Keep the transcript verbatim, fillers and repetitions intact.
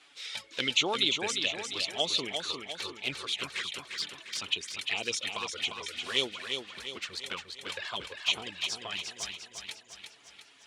The majority, the majority of this debt was also incurred for infrastructure projects, such as the Addis Ababa Djibouti Railway, which was built with the help of China's finance.